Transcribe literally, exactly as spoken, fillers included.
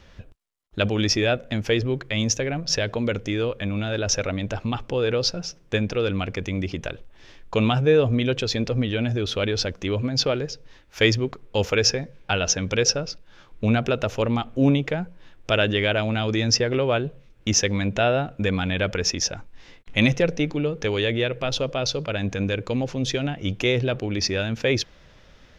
La publicidad en Facebook e Instagram se ha convertido en una de las herramientas más poderosas dentro del marketing digital. Con más de dos mil ochocientos millones de usuarios activos mensuales, Facebook ofrece a las empresas una plataforma única para llegar a una audiencia global y segmentada de manera precisa. En este artículo te voy a guiar paso a paso para entender cómo funciona y qué es la publicidad en Facebook.